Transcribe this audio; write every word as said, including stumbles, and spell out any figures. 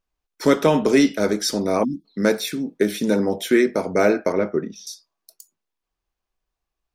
Pointant Bree avec son arme, Matthew est finalement tué par balle par la police.